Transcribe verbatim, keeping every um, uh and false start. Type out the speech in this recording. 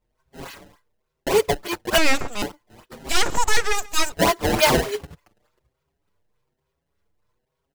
Это прекрасно. Я с удовольствием подумаю.